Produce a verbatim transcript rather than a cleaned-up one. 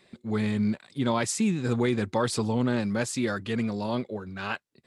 when, you know, I see the way that Barcelona and Messi are getting along or not,